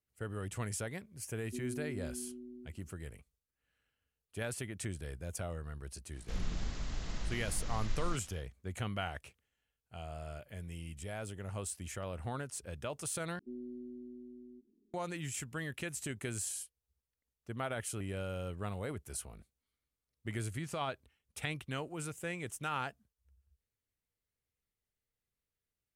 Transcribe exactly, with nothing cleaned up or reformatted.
February twenty-second? Is today Tuesday? Yes. I keep forgetting. Jazz Ticket Tuesday. That's how I remember it's a Tuesday. So, yes, on Thursday, they come back. Uh, and the Jazz are going to host the Charlotte Hornets at Delta Center. One that you should bring your kids to because they might actually uh, run away with this one. Because if you thought Tank Note was a thing, it's not.